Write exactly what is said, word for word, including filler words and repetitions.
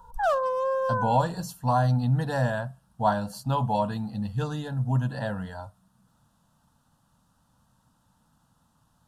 A boy is flying in midair while snowboarding in a hilly and wooded area.